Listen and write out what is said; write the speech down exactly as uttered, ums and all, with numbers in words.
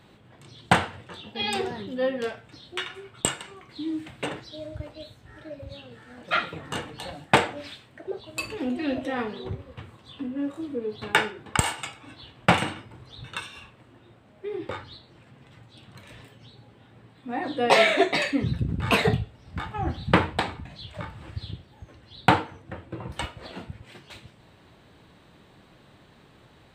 Dada. Itu kan. Ini aku belum tahu. Mana dah?